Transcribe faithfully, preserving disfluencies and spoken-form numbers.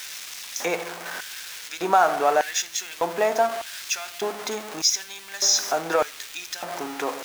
e vi rimando alla recensione completa. Ciao a tutti, mister Nameless, android ita punto